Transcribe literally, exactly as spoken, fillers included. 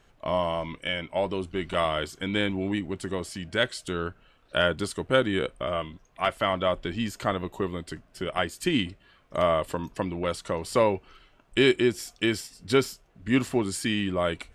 um, and all those big guys. And then when we went to go see Dexter at Discopedia, um, I found out that he's kind of equivalent to, to Ice-T uh, from from the West Coast. So it, it's it's just beautiful to see like